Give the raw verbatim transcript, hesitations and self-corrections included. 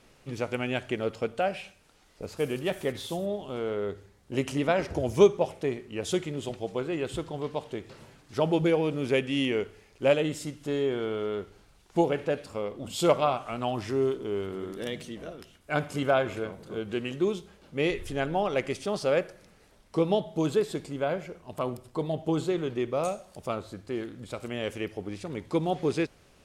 d'une certaine manière, qui est notre tâche, ça serait de dire quels sont euh, les clivages qu'on veut porter. Il y a ceux qui nous sont proposés, il y a ceux qu'on veut porter. Jean Bobéro nous a dit euh, la laïcité euh, pourrait être euh, ou sera un enjeu... Euh, un clivage. Un clivage euh, deux mille douze. Mais finalement, la question, ça va être comment poser ce clivage, enfin, ou comment poser le débat, enfin, c'était, d'une certaine manière, il a fait des propositions, mais comment poser